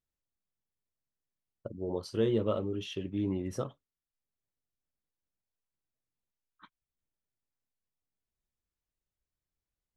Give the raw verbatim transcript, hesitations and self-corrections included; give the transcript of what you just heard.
طب ومصرية بقى نور الشربيني دي صح؟